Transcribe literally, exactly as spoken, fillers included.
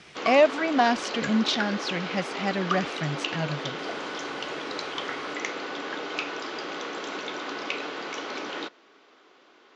Every master in Chancery has had a reference out of it.